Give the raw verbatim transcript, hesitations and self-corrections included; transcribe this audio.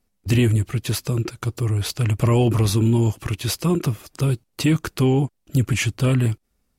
древние протестанты, которые стали прообразом новых протестантов, да, те, кто не почитали